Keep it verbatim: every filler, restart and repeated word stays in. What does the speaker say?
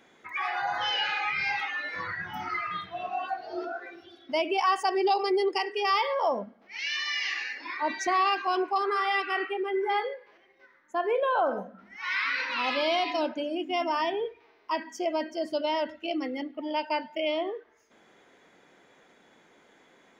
देखिए आज सभी लोग मंजन करके आए हो। अच्छा कौन कौन आया करके मंजन? सभी लोग। अरे तो ठीक है भाई, अच्छे बच्चे सुबह उठ के मंजन कुल्ला करते हैं।